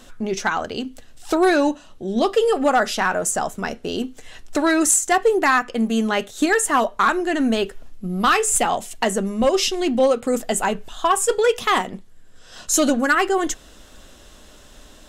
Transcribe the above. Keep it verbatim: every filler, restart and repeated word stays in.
neutrality, through looking at what our shadow self might be, through stepping back and being like, here's how I'm going to make myself as emotionally bulletproof as I possibly can, so that when I go into